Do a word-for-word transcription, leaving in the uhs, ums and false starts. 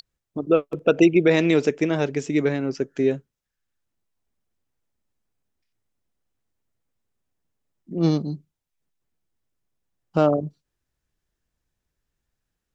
मतलब पति की बहन नहीं हो सकती ना, हर किसी की बहन हो सकती है। हम्म। हाँ।